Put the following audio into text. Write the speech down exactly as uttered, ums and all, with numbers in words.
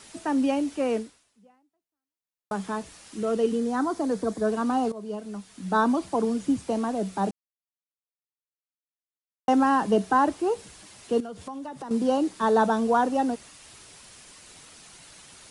También que ya empezamos a trabajar, lo delineamos en nuestro programa de gobierno. Vamos por un sistema de parques, sistema de parques que nos ponga también a la vanguardia.